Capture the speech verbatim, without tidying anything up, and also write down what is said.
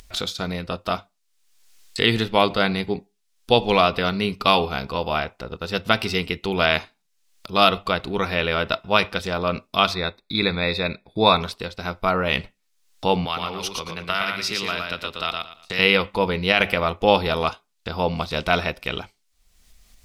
jaksossa, niin tota, se Yhdysvaltojen niin kuin populaatio on niin kauhean kova, että tota, sieltä väkisinkin tulee laadukkaita urheilijoita, vaikka siellä on asiat ilmeisen huonosti, jos tähän Bahrain hommaan on uskominen. Tai ainakin sillä, että tota, se ei ole kovin järkevällä pohjalla se homma siellä tällä hetkellä.